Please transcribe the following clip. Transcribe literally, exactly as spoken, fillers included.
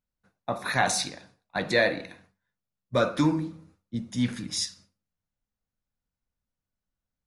Abjasia, Ayaria, Batumi y Tiflis.